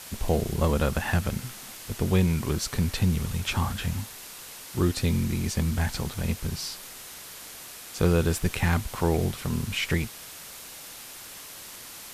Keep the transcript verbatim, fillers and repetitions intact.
The pole lowered over heaven, but the wind was continually charging, rooting these embattled vapors, so that as the cab crawled from street